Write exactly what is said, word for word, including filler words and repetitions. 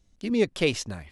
Give me a case knife.